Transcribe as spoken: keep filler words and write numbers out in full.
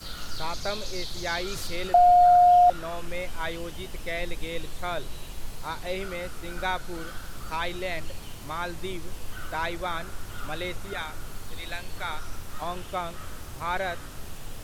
सातम एशियाई खेल नौ में आयोजित कयल गेल छल आ एहिमे Singapore, Thailand, Maldives, Taiwan, Malaysia, Sri Lanka, Hong Kong, Bharat